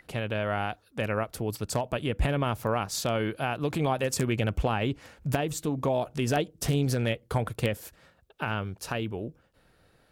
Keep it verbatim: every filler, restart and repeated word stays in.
Canada uh, that are up towards the top. But yeah, Panama for us. So uh, looking like that's who we're going to play. They've still got, there's eight teams in that CONCACAF um, table.